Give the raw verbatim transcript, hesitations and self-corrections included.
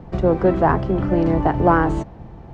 to a good vacuum cleaner that lasts